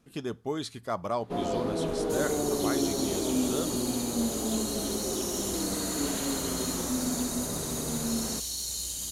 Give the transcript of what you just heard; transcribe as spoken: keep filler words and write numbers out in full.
que depois que Cabral pisou nessas terras, há mais de quinhentos anos,